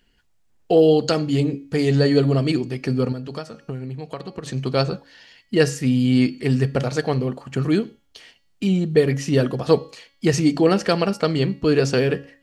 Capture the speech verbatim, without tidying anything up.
O también pedirle ayuda a algún amigo de que duerma en tu casa, no en el mismo cuarto, pero sí en tu casa. Y así el despertarse cuando escuche un ruido y ver si algo pasó. Y así con las cámaras también podría saber